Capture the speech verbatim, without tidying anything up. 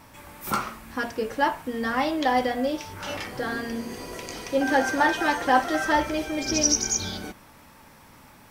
Hat geklappt? Nein, leider nicht. Dann jedenfalls manchmal klappt es halt nicht mit dem